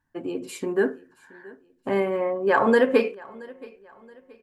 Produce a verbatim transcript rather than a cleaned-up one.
diye düşündüm. Ee, ya onları pek